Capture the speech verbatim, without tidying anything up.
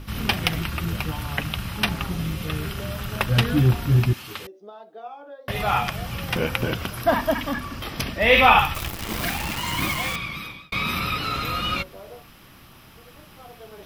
It's my garter. Ava. Ava.